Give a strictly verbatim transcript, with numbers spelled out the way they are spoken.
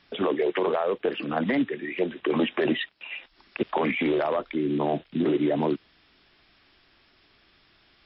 se lo había otorgado personalmente. Le dije al doctor Luis Pérez que consideraba que no deberíamos